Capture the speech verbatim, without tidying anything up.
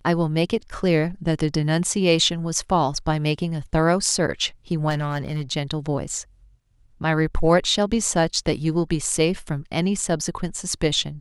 I will make it clear that the denunciation was false by making a thorough search, he went on in a gentle voice. My report shall be such that you will be safe from any subsequent suspicion.